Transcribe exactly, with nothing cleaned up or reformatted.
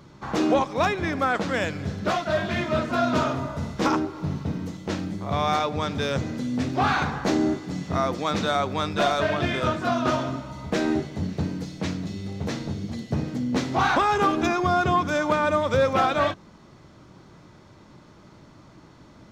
Walk lightly, my friend. Don't they leave us alone? Ha! Oh, I wonder. Why? I wonder, I wonder, don't I wonder. Leave us alone? Why? Why don't they, why don't they, why don't they, why don't they?